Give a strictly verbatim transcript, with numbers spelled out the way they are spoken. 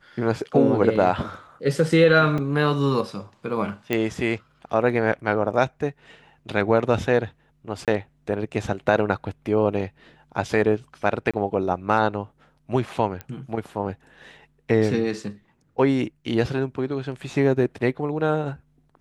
Y uno dice, uh, Como ¿verdad? que eso sí era medio dudoso, pero bueno. Sí, sí. Ahora que me, me acordaste, recuerdo hacer, no sé, tener que saltar unas cuestiones, hacer, pararte como con las manos. Muy fome, Mm. muy fome. Em, Sí, sí. Oye, y ya saliendo un poquito de educación física, ¿te tenías como alguna